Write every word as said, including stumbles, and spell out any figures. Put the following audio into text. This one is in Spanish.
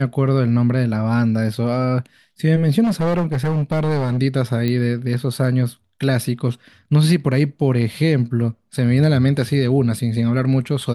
me acuerdo del nombre de la banda, eso. Ah, si me mencionas a ver, aunque sea un par de banditas ahí de, de esos años clásicos, no sé si por ahí, por ejemplo, se me viene a la mente así de una, sin, sin hablar mucho,